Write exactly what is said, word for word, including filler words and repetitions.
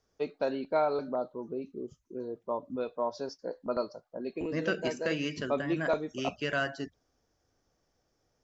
एक तरीका अलग बात हो गई कि उस प्रोसेस बदल सकता है, लेकिन नहीं मुझे तो लगता है इसका अगर ये चलता है पब्लिक ना, का भी एक ही राज्य